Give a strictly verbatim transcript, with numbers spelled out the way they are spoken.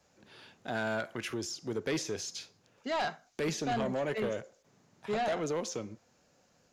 uh, which was with a bassist. Yeah. Bass and harmonica. Yeah. That was awesome.